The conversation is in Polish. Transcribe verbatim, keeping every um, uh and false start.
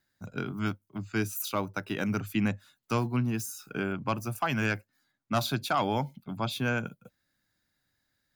wy, wystrzał takiej endorfiny. To ogólnie jest bardzo fajne, jak nasze ciało właśnie